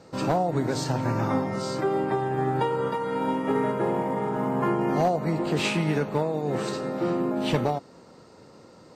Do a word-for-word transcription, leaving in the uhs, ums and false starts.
تابی به سرناز آهی کشید و گفت که با